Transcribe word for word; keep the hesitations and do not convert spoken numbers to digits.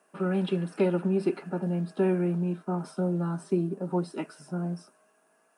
Arranging a scale of music by the names do, re, mi, fa, sol, la, si, a voice exercise.